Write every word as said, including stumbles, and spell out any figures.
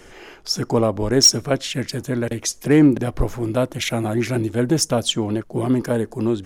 să colaborezi, să faci cercetările extrem de aprofundate și analizi la nivel de stațiune, cu oameni care cunosc